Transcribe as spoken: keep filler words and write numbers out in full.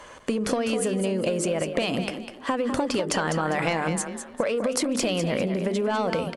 The employees of the New Asiatic Bank, having plenty of time on their hands, were able to retain their individuality